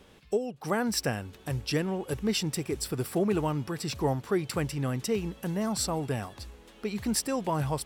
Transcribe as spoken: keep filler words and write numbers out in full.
All grandstand and general admission tickets for the Formula One British Grand Prix twenty nineteen are now sold out, but you can still buy hospitality